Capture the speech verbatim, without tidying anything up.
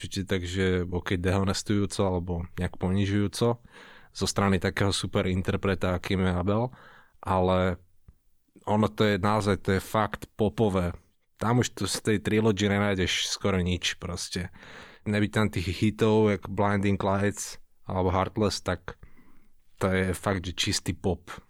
Čiže takže ok, dehonestujúco alebo nejak ponižujúco zo strany takého super interpreta, akým je Abel, ale ono to je naozaj, to je fakt popové. Tam už tu z tej trilógie nenájdeš skoro nič proste. Nebyť tam tých hitov, jak Blinding Lights alebo Heartless, tak to je fakt, že čistý pop.